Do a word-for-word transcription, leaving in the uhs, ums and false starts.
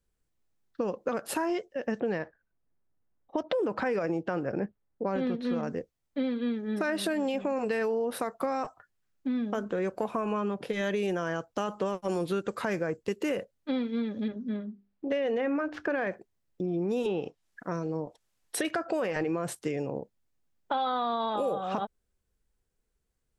そう、だからさい、えっとね、ほとんど海外にいたんだよね、ワールドツアーで。最初に日本で大阪、うん、あと横浜のKアリーナやった後はもうずっと海外行ってて、うんうんうんうん、で、年末くらいに、あの、追加公演やりますっていうのを、あ